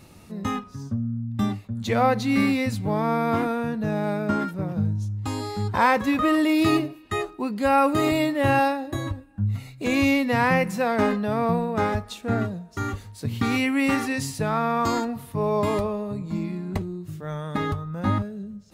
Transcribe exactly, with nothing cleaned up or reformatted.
Georgie is one of us. I do believe we're going up. In nights I know I trust. So here is a song for you from us.